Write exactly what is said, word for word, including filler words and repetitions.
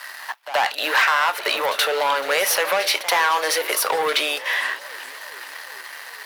that you have that you want to align with. So write it down as if it's already